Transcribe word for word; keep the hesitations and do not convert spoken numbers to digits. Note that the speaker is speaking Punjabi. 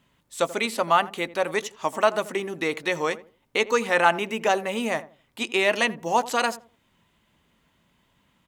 ਸਫ਼ਰੀ ਸਮਾਨ ਖੇਤਰ ਵਿੱਚ ਹਫੜਾ ਦਫੜੀ ਨੂੰ ਦੇਖਦੇ ਹੋਏ, ਇਹ ਕੋਈ ਹੈਰਾਨੀ ਦੀ ਗੱਲ ਨਹੀਂ ਹੈ ਕਿ ਏਅਰਲਾਈਨ ਬਹੁਤ ਸਾਰਾ